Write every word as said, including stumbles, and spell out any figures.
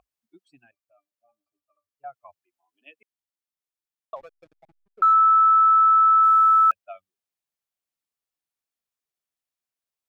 Yksi näistä on tällainen jääkaappimaaminen.